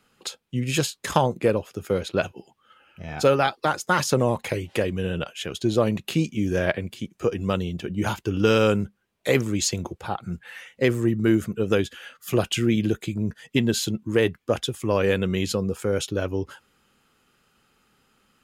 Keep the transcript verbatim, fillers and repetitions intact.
You just can't get off the first level. Yeah. So that that's that's an arcade game in a nutshell. It's designed to keep you there and keep putting money into it. You have to learn every single pattern, every movement of those fluttery looking innocent red butterfly enemies on the first level.